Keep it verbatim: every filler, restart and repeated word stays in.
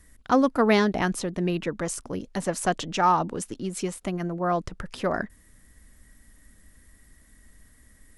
"I'll look around," answered the Major briskly, as if such a job was the easiest thing in the world to procure.